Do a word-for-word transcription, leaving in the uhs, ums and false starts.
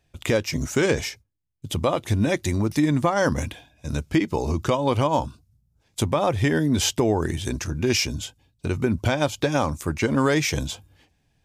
But catching fish, it's about connecting with the environment and the people who call it home. It's about hearing the stories and traditions that have been passed down for generations.